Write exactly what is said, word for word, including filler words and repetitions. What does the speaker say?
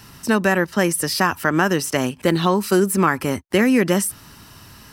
There's no better place to shop for Mother's Day than Whole Foods Market. They're your destination.